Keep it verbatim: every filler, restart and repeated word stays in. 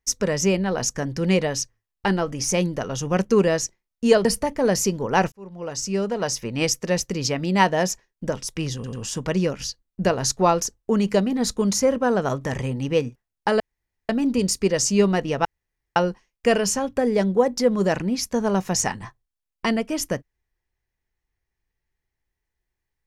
És present a les cantoneres, en el disseny de les obertures i el destaca la singular formulació de les finestres trigeminades dels pisos superiors, de les quals únicament es conserva la del darrer nivell, element d'inspiració medieval que ressalta el llenguatge modernista de la façana. En aquesta